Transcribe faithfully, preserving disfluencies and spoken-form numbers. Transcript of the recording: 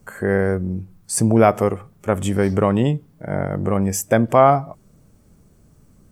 symulator prawdziwej broni. Broń jest tępa.